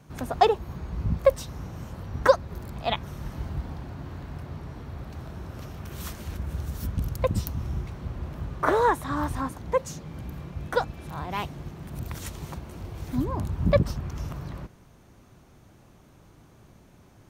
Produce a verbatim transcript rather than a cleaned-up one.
そうそう、おいで、タッチ、ゴー、えらい、タッチ、ゴー、そうそうそう、タッチ、ゴー、そうえらい、うん、タッチ。